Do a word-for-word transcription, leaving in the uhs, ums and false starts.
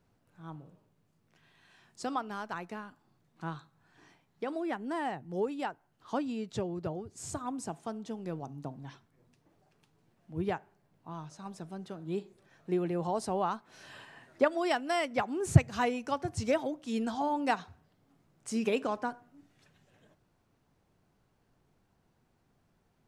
阿門。想問下大家啊，有冇人呢每日可以做到三十分鐘嘅運動啊？每日啊，三十分鐘，咦，寥寥可數啊！有冇人呢飲食係覺得自己好健康㗎？自己覺得